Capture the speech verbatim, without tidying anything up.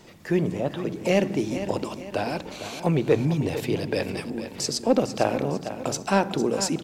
könyvet, hogy erdélyi adattár, amiben mindenféle benne volt. Az adattárot az A-tól az